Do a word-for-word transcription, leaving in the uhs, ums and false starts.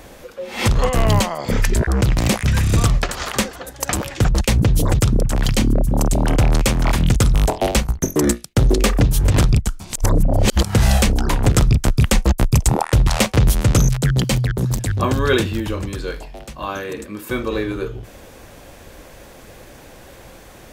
I'm really huge on music. I am a firm believer that